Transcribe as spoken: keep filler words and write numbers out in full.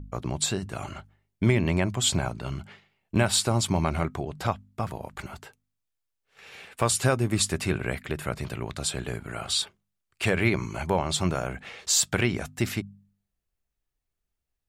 mot sidan, mynningen på snedden, nästan som om man höll på att tappa vapnet. Fast Teddy visste tillräckligt för att inte låta sig luras. Kerim var en sån där spretig fi-